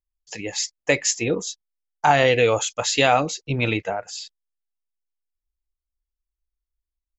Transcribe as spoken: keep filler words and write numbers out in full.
indústries tèxtils, aeroespacials i militars.